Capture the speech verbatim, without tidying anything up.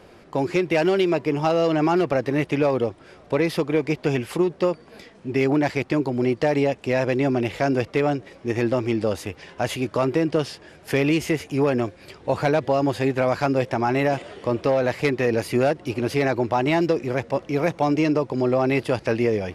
con gente anónima que nos ha dado una mano para tener este logro. Por eso creo que esto es el fruto de una gestión comunitaria que ha venido manejando Esteban desde el dos mil doce. Así que contentos, felices y bueno, ojalá podamos seguir trabajando de esta manera con toda la gente de la ciudad y que nos sigan acompañando y, resp- y respondiendo como lo han hecho hasta el día de hoy.